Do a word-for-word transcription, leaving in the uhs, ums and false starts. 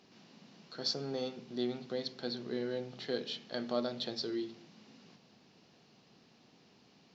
Crescent Lane Living Praise Presbyterian Church and Padang Chancery